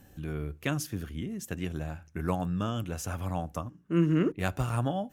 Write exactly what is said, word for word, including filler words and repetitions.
le quinze février, c'est-à-dire la, le lendemain de la Saint-Valentin. Mm-hmm. Et apparemment,